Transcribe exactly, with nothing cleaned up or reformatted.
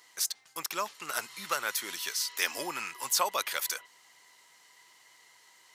und glaubten an Übernatürliches, Dämonen und Zauberkräfte.